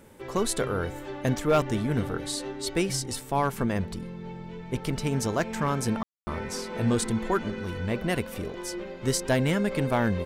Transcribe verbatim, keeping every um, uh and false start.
Close to Earth, and throughout the universe, space is far from empty. It contains electrons and ions, and most importantly, magnetic fields. This dynamic environment